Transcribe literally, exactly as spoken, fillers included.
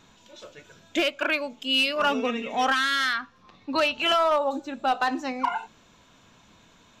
Deker iku ki ora nggon ora. Nggo iki lho wong jilbaban sing